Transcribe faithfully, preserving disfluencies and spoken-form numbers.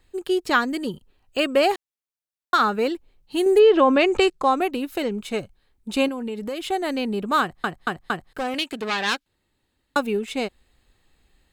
'चांद કી ચાંદની' એ બે હજાર માં આવેલ હિન્દી રોમેન્ટિક કોમેડી ફિલ્મ છે જેનું નિર્દેશન અને નિર્માણ કર્ણિક દ્વારા કરવામાં આવ્યું છે.